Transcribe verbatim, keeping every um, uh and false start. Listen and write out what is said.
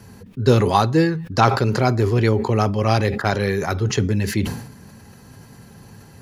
dă roade, dacă într-adevăr e o colaborare care aduce beneficii